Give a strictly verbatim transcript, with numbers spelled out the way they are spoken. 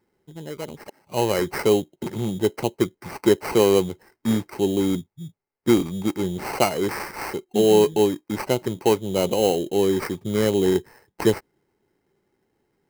Even they're getting... Alright, so the topic gets sort of equally big in size, or, or is that important at all, or is it merely just